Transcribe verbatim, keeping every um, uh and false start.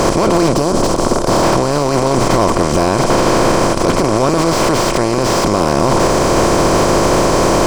What we did? Well, we won't talk of that. But can one of us restrain a smile?